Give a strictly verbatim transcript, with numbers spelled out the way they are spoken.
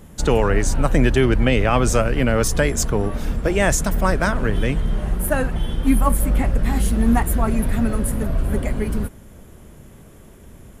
Stories, nothing to do with me. I was, a, you know, a state school. But yeah, stuff like that, really. So you've obviously kept the passion, and that's why you've come along to the, the Get Reading.